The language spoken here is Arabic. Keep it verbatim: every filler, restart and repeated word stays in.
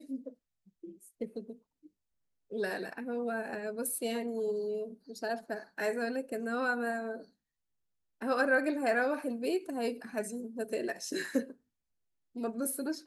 لا لا، هو بص يعني، مش عارفة، عايزة اقولك ان هو ما هو الراجل هيروح البيت هيبقى حزين، ما تقلقش. ما تبصلوش